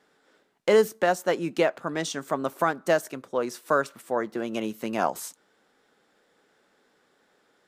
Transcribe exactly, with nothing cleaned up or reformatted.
It is best that you get permission from the front desk employees first before doing anything else.